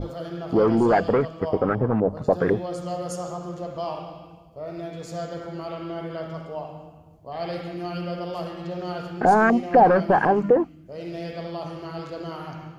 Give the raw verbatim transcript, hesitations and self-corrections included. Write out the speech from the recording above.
y hay un Liga tres que se conoce como Copa Perú. Ah, claro, o sea, antes